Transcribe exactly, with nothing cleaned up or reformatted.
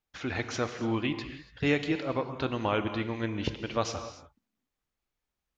Teufmelhexafluorid reagiert aber unter Normalbedingungen nicht mit Wasser.